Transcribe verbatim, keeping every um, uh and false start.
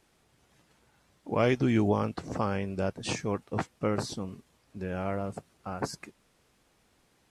"Why do you want to find that sort of person?" the Arab asked.